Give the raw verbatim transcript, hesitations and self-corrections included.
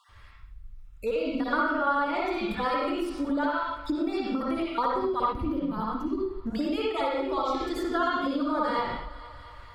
एह् नागवार ऐ जे ड्राइविंग स्कूला इन्ने मते अद्ध पाठें दे बावजूद मेरे ड्राइविंग कौशल च सुधार नेईं होआ दा ऐ।